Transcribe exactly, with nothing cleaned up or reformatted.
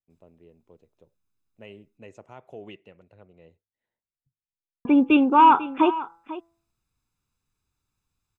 ตอนเรียนโปรเจกต์จบในในสภาพโควิดเนี่ยมันทำยังไงจริงๆก็ให้